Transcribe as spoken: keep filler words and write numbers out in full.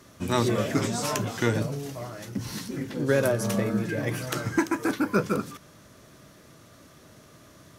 That was yeah. good. Go ahead. Red Eyes Baby Dragon.